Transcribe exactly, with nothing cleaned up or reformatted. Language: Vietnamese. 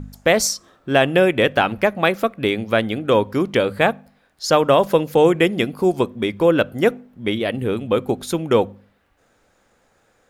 Space là nơi để tạm các máy phát điện và những đồ cứu trợ khác, sau đó phân phối đến những khu vực bị cô lập nhất, bị ảnh hưởng bởi cuộc xung đột.